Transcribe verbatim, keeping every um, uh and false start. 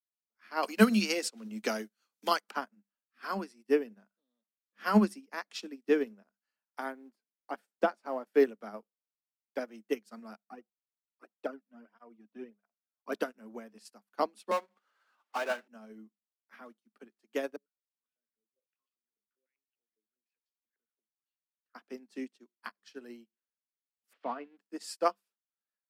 how, you know, when you hear someone, you go, Mike Patton, how is he doing that? How is he actually doing that? And I, that's how I feel about Daveed Diggs. I'm like, I, I don't know how you're doing that. I don't know where this stuff comes from. I don't know how you put it together. Tap into to actually find this stuff.